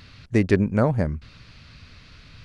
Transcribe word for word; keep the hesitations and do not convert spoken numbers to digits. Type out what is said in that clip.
They didn't know him.